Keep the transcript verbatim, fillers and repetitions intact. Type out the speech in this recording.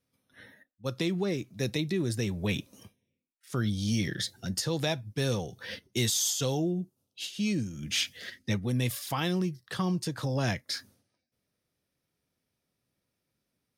What they wait that they do is they wait for years until that bill is so huge that when they finally come to collect,